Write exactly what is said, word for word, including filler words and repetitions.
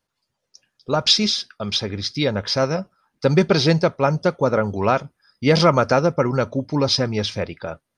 L'absis, amb sagristia annexada, també presenta planta quadrangular i és rematada per una cúpula semiesfèrica.